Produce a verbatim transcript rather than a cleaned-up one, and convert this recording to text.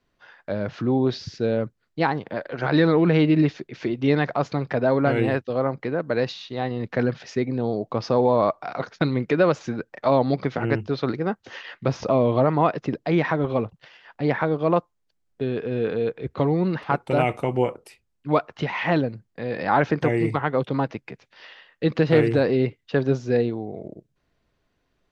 آه، فلوس، آه، يعني آه، خلينا نقول هي دي اللي في في ايدينك اصلا كدولة ان هي ايوه. تتغرم كده. بلاش يعني نتكلم في سجن وقساوة اكتر من كده، بس اه ممكن في حاجات امم. توصل لكده. بس اه غرامة وقت لأي حاجة غلط، اي حاجة غلط. آه، آه، آه، القانون حتى حتى العقاب وقتي. وقتي حالا. آه، عارف انت اي. ممكن حاجة اوتوماتيك كده. انت شايف اي. ده ايه؟ شايف ده ازاي و...